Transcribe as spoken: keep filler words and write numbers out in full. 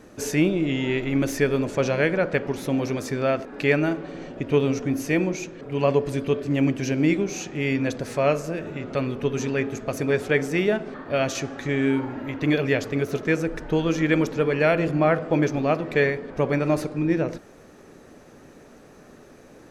Sim, e, e Macedo não foge à regra, até porque somos uma cidade pequena e todos nos conhecemos. Do lado opositor tinha muitos amigos e nesta fase, e estando todos eleitos para a Assembleia de Freguesia, acho que, e tenho, aliás, tenho a certeza que todos iremos trabalhar e remar para o mesmo lado, que é para o bem da nossa comunidade.